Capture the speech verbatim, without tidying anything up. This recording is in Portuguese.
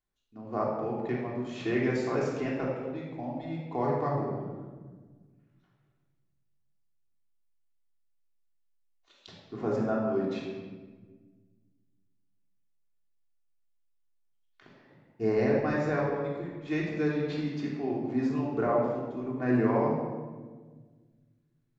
no vapor, porque quando chega é só esquenta tudo e come e corre pra rua. Tô fazendo à noite. É, mas é o único jeito da gente, tipo, vislumbrar um futuro melhor.